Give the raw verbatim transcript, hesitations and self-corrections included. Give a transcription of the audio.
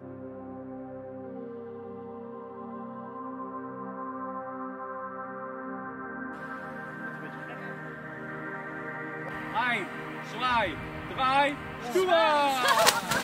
eins, zwei, drei, Schuhe!